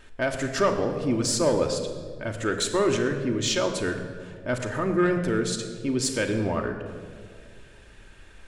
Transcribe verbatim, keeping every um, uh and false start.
After trouble, he was solaced. After exposure, he was sheltered. After hunger and thirst, he was fed and watered.